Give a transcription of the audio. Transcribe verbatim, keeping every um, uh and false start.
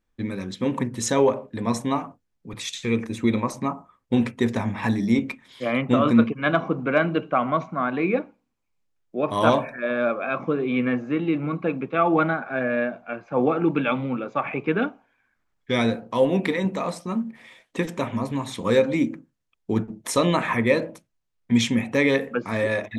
الملابس. ممكن تسوق لمصنع وتشتغل تسويق لمصنع، ممكن تفتح محل ليك. يعني انت قصدك ممكن. ان انا اخد براند بتاع مصنع ليا وافتح، اه. آه، اخد ينزل لي المنتج بتاعه وانا آه، اسوق له بالعمولة، صح كده؟ فعلا. او ممكن انت اصلا تفتح مصنع صغير ليك وتصنع حاجات مش محتاجة بس آه،